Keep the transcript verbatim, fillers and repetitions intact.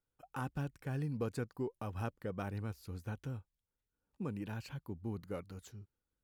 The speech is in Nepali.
आपतकालीन बचतको अभावका बारेमा सोच्दा त म निराशाको बोध गर्दछु।